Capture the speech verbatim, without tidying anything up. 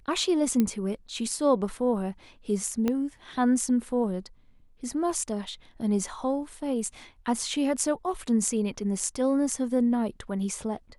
As she listened to it, she saw before her his smooth, handsome forehead, his moustache, and his whole face, as she had so often seen it in the stillness of the night when he slept.